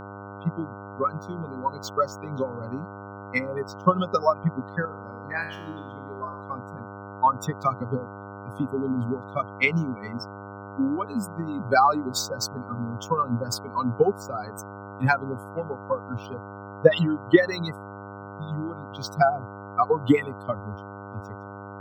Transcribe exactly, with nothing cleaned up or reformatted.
people run to when they want to express things already. And it's a tournament that a lot of people care about. Naturally, there's going to be a lot of content on TikTok about the FIFA Women's World Cup anyways. What is the value assessment of the return on investment on both sides in having a formal partnership that you're getting if you wouldn't just have uh, organic coverage on TikTok?